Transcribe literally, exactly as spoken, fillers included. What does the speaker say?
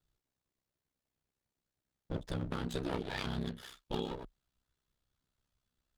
Tabii tabii bence de öyle yani. O